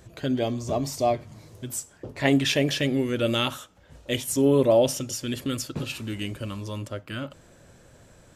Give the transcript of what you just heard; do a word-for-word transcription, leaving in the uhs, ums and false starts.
können wir am Samstag jetzt kein Geschenk schenken, wo wir danach echt so raus sind, dass wir nicht mehr ins Fitnessstudio gehen können am Sonntag, gell?